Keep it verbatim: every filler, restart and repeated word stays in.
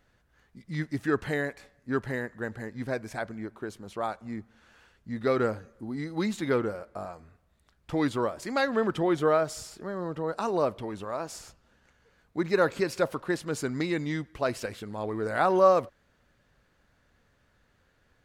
You, if you're a parent, you're a parent, grandparent, you've had this happen to you at Christmas, right? You you go to, we, we used to go to um, Toys R Us. Anybody remember Toys R Us? You remember Toys? I love Toys R Us. We'd get our kids stuff for Christmas and me a new PlayStation while we were there. I loved